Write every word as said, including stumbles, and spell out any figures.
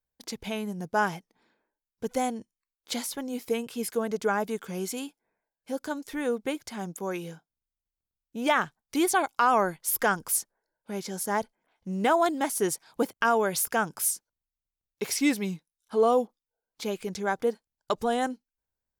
such a pain in the butt. But then, just when you think he's going to drive you crazy, he'll come through big time for you. Yeah, these are our skunks, Rachel said. No one messes with our skunks. Excuse me, hello? Jake interrupted. A plan?